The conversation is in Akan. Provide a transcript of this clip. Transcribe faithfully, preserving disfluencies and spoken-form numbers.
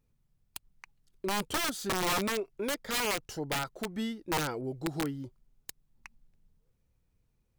Ntoosi mmienu ne carrot baako bi na wogu hɔ yi.